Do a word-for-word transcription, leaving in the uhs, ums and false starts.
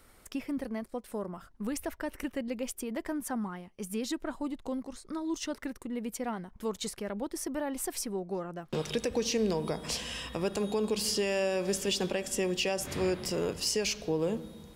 интернет-платформах. Выставка открыта для гостей до конца мая. Здесь же проходит конкурс на лучшую открытку для ветерана. Творческие работы собирали со всего города. Открыток очень много. В этом конкурсе в выставочном проекте участвуют все школы